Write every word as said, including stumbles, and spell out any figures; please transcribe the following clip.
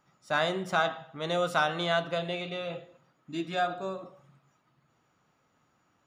sign साठ मैंने वो सारणी याद करने के लिए दी थी आपको,